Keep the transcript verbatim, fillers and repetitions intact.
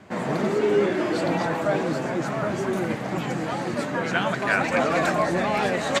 So my friend is vice president of the company.